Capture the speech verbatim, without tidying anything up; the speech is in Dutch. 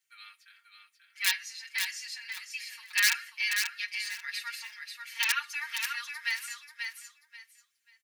Ja, het is, ja, het is een actief vulkaan en je hebt dus een soort van water gevuld met